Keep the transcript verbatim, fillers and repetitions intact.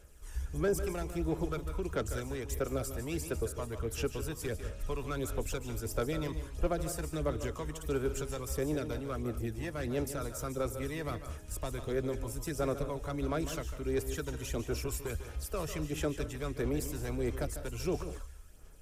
W męskim rankingu Hubert Hurkacz zajmuje czternaste miejsce, to spadek o trzy pozycje w porównaniu z poprzednim zestawieniem. Prowadzi Serb Nowak Dżokowicz, który wyprzedza Rosjanina Danila Miedwiediewa i Niemca Aleksandra Zwieriewa. Spadek o jedną pozycję zanotował Kamil Majszak, który jest siedemdziesiąty szósty. sto osiemdziesiąte dziewiąte miejsce zajmuje Kacper Żuk.